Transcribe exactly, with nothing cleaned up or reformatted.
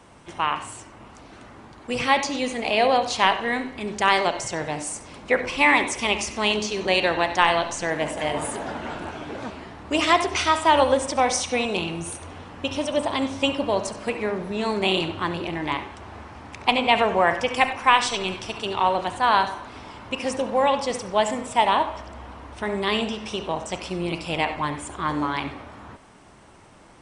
class. We had to use an A O L chat room and dial-up service. Your parents can explain to you later what dial-up service is. We had to pass out a list of our screen names because it was unthinkable to put your real name on the internet. And it never worked. It kept crashing and kicking all of us off because the world just wasn't set up for ninety people to communicate at once online.